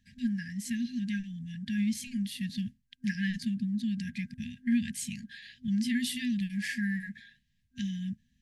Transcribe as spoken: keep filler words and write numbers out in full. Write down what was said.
困难消耗掉我们对于兴趣做拿来做工作的这个热情。我们其实需要的是，呃，